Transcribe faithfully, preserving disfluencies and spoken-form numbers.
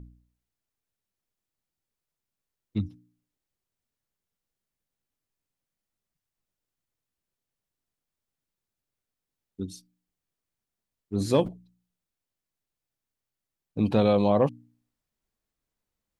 إمم. بس بالظبط. انت لا ما اعرفش.